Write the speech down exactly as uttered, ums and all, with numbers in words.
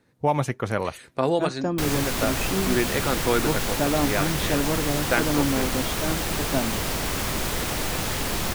Huomasitko sellaista? Mä huomasin sen, että ylin ekan toimintakohtaisen jälkeen tämän